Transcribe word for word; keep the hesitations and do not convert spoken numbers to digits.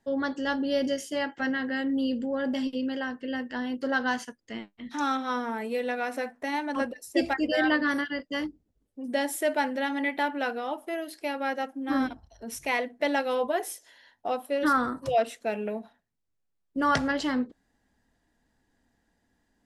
तो मतलब ये जैसे अपन अगर नींबू और दही में लाके लगाएं तो लगा सकते हैं। हाँ हाँ हाँ, ये लगा सकते हैं, और मतलब दस से कितनी देर पंद्रह लगाना रहता है? दस से पंद्रह मिनट आप लगाओ, फिर उसके बाद अपना हाँ। स्कैल्प पे लगाओ बस, और फिर उसको हाँ, वॉश कर लो। Normal shampoo.